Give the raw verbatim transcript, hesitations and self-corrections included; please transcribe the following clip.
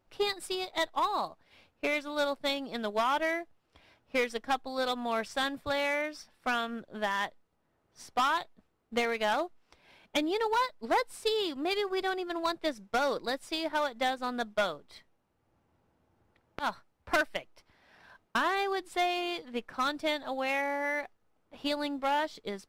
Can't see it at all. Here's a little thing in the water. Here's a couple little more sun flares from that spot. There we go. And you know what? Let's see. Maybe we don't even want this boat. Let's see how it does on the boat. Oh, perfect. I would say the content aware healing brush is